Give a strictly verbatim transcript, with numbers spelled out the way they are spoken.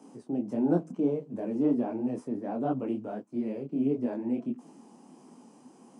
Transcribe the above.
इसमें जन्नत के दर्जे जानने से ज़्यादा बड़ी बात यह है कि ये जानने की